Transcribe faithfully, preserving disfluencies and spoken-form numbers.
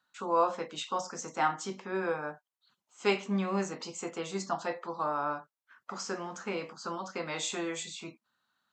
show-off et puis je pense que c'était un petit peu euh, fake news et puis que c'était juste en fait pour, euh, pour se montrer, pour se montrer. Mais je, je suis